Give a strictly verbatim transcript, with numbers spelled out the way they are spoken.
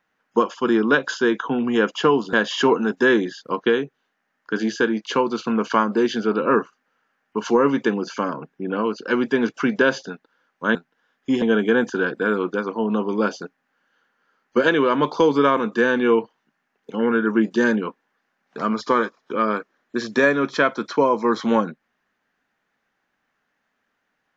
but for the elect's sake whom he hath chosen, has shortened the days, okay? Because he said he chose us from the foundations of the earth, before everything was found, you know? It's, everything is predestined, right? He ain't going to get into that. that. That's a whole nother lesson. But anyway, I'm going to close it out on Daniel. I wanted to read Daniel. I'm going to start at, uh, this is Daniel chapter twelve, verse one.